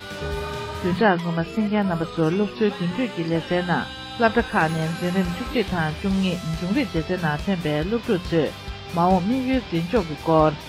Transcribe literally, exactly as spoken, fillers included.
Tuja ngoma singya namba zo lukchu tunju ki leze na labda ka nian zinim chukchi tan chungi njungri jeze na tenbe lukchu zu mao mingyu zinjo gu kor